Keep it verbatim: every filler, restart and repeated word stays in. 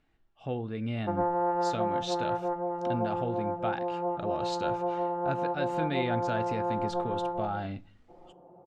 holding in so much stuff and holding back a lot of stuff. I th- for me, anxiety, I think, is caused by